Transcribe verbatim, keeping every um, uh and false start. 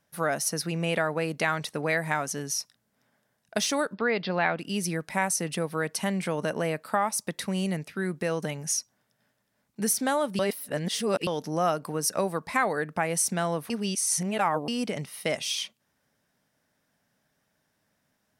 for us as we made our way down to the warehouses. A short bridge allowed easier passage over a tendril that lay across, between, and through buildings. The smell of the life and old lug was overpowered by a smell of weed and fish.